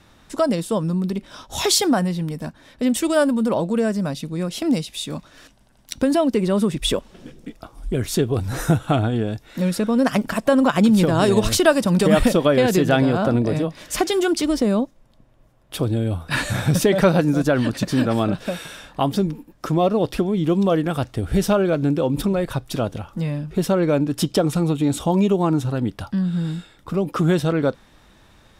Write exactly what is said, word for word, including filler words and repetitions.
휴가 낼 수 없는 분들이 훨씬 많으십니다. 지금 출근하는 분들 억울해하지 마시고요. 힘내십시오. 변상욱 기자 어서 오십시오. 열세 번. 예. 열세 번은 안, 갔다는 거 아닙니다. 그렇죠. 이거 네. 확실하게 정정을 해야 됩니다. 계약서가 열세 장이었다는 거죠. 네. 사진 좀 찍으세요. 전혀요. 셀카 사진도 잘 못 찍습니다만. 아무튼 그 말은 어떻게 보면 이런 말이나 같아요. 회사를 갔는데 엄청나게 갑질하더라. 예. 회사를 갔는데 직장 상사 중에 성희롱하는 사람이 있다. 음흠. 그럼 그 회사를 갔